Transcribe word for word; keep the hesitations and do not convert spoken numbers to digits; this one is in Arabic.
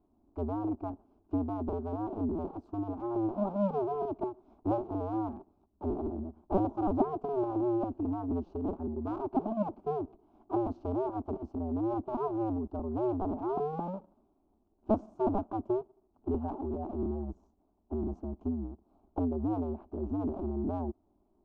كذلك في باب الغنائم بالأسهم العامة وغير ذلك من أنواع المخرجات المالية في هذه الشريعة المباركة. بل يكفيك أن الشريعة الإسلامية ترغب ترغيبا عاما في الصدقة لهؤلاء الناس المساكين الذين يحتاجون إلى المال